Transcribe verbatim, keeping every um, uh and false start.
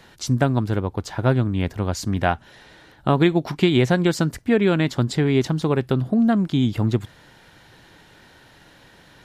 진단검사를 받고 자가격리에 들어갔습니다. 어, 그리고 국회 예산결산특별위원회 전체회의에 참석을 했던 홍남기 경제부